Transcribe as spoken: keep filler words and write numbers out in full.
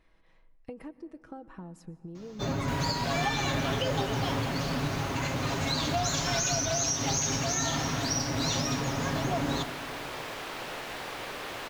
And come to the clubhouse with me. And